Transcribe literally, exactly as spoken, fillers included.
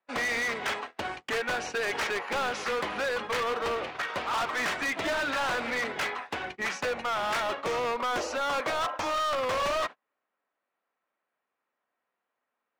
Και να σε ξεχάσω δεν μπορώ. Απιστή κι αλάνη είσαι, μα ακόμα σ' αγαπώ.